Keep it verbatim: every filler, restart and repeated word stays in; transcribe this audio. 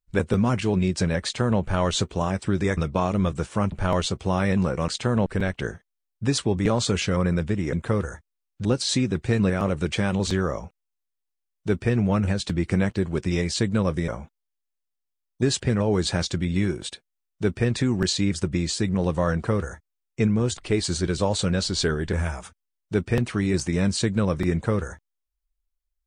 that the module needs an external power supply through the and the bottom of the front power supply inlet external connector. This will be also shown in the video encoder. Let's see the pin layout of the channel zero. The pin one has to be connected with the A signal of the O. This pin always has to be used. The pin two receives the B signal of our encoder. In most cases it is also necessary to have. The pin three is the N signal of the encoder.